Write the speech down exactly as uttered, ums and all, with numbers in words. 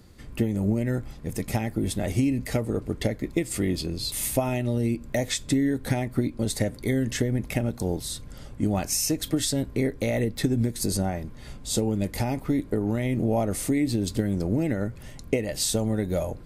During the winter, if the concrete is not heated, covered, or protected, it freezes. Finally, exterior concrete must have air entrainment chemicals. You want six percent air added to the mix design, so when the concrete or rain water freezes during the winter, it has somewhere to go.